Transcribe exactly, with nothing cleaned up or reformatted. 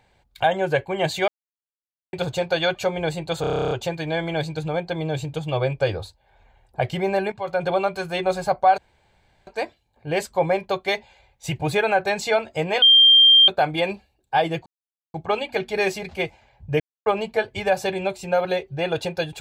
Años de acuñación: mil novecientos ochenta y ocho, mil novecientos ochenta y nueve, mil novecientos noventa, mil novecientos noventa y dos. Aquí viene lo importante. Bueno, antes de irnos a esa parte, les comento que si pusieron atención, en el también hay de cuproníquel. Quiere decir que de cuproníquel y de acero inoxidable del ochenta y ocho